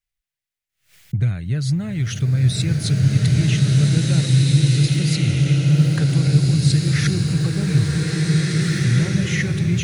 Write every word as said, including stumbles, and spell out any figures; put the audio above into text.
Да, я знаю, что мое сердце будет вечно благодарно ему за спасение, которое он совершил и подарил. Но насчет вечного